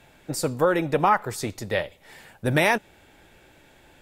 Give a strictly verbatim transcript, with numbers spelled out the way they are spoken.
subverting democracy today. The man